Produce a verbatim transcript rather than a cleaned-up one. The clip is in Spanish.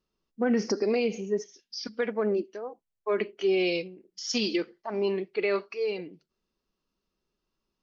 Bueno, esto que me dices es súper bonito porque sí, yo también creo que